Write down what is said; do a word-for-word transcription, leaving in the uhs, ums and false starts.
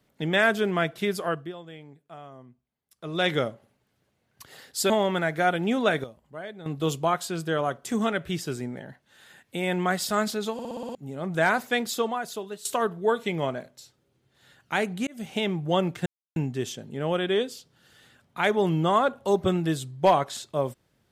Imagine my kids are building um, a Lego. So home and I got a new Lego, right? And those boxes, there are like two hundred pieces in there. And my son says, oh, you know, that, thanks so much. So let's start working on it. I give him one condition. You know what it is? I will not open this box of